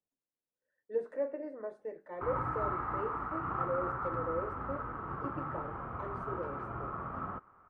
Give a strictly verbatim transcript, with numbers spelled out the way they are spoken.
Los cráteres más cercanos son Peirce, al oeste-noroeste, y Picard, al suroeste.